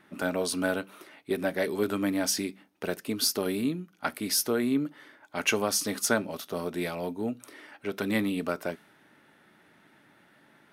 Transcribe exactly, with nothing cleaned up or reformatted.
ten rozmer jednak aj uvedomenia si, pred kým stojím, aký stojím a čo vlastne chcem od toho dialogu, že to není iba tak